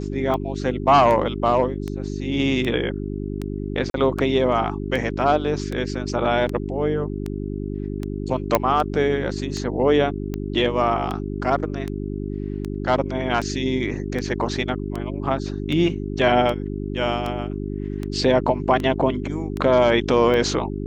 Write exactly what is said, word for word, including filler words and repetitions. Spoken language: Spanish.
digamos, el bao. El bao es así, eh, es algo que lleva vegetales, es ensalada de repollo con tomate, así, cebolla, lleva carne, carne así que se cocina como en hojas y ya, ya se acompaña con yuca y todo eso.